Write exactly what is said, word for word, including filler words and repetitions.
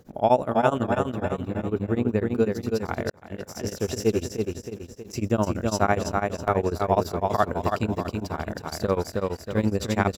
all around the Mediterranean, you know, would bring their goods to Tyre and its sister city, Sidon, or Sidon, Sidon was also part of the kingdom of Tyre. So, so during this chapter,